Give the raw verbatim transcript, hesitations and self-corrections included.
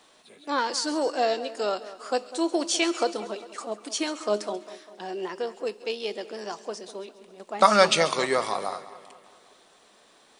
那师父，呃，那个和租户签合同和和不签合同，呃，哪个会背业的更少，或者说有没有关系？当然签合约好了。